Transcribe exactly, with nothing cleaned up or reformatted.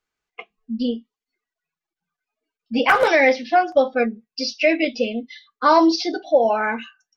The, the almoner is responsible for distributing alms to the poor.